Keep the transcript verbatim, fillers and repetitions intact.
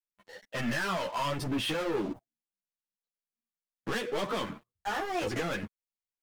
And now, on to the show. Britt, welcome. Hi. How's it going?